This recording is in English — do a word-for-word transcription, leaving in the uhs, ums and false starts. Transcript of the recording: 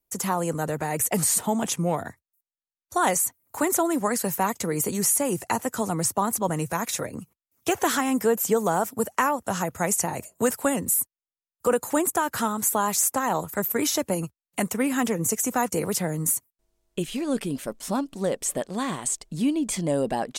Italian leather bags, and so much more. Plus, Quince only works with factories that use safe, ethical, and responsible manufacturing. Get the high-end goods you'll love without the high price tag with Quince. Go to quince.com slash style for free shipping and three sixty-five day returns. If you're looking for plump lips that last, you need to know about